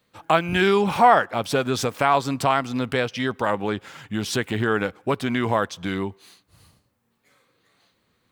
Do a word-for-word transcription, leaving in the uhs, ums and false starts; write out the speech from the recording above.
A new heart. I've said this a thousand times in the past year probably. You're sick of hearing it. What do new hearts do?